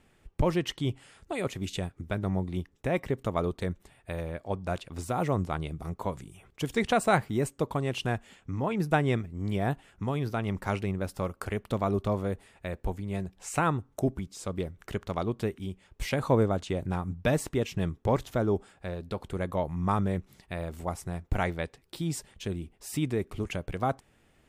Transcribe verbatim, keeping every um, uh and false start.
pożyczki, no i oczywiście będą mogli te kryptowaluty e, oddać w zarządzanie bankowi. Czy w tych czasach jest to konieczne? Moim zdaniem nie. Moim zdaniem każdy inwestor kryptowalutowy e, powinien sam kupić sobie kryptowaluty i przechowywać je na bezpiecznym portfelu, e, do którego mamy e, własne private keys, czyli seedy, klucze prywatne.